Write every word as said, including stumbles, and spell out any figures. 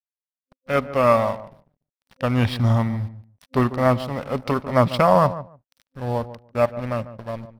это, конечно, только, нач... только начало. Вот, я понимаю, что вам